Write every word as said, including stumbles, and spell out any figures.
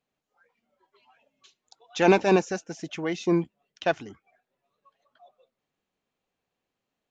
Jonathan assessed the situation carefully.